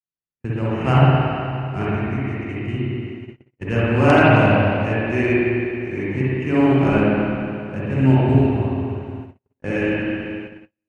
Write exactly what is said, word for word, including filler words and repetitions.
sejauh et d'avoir euh, des questions euh, tellement pauvres. Euh,